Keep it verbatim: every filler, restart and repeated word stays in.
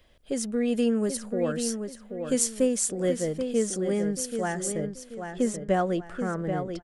His breathing was hoarse, his face livid, his limbs flaccid, his belly prominent.